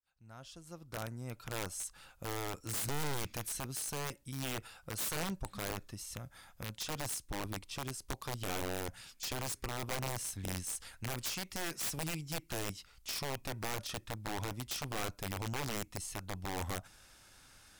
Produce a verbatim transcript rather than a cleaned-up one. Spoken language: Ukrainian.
Наше завдання якраз е, змінити це все і самим покаятися е, через сповідь, через покаяння, через проливання сліз, навчити своїх дітей чути, бачити Бога, відчувати Його, молитися до Бога.